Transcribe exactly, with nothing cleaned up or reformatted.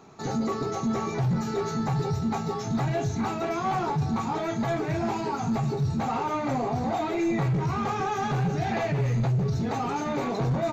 अरे सावरा और के वेला बारो होई कासे बारो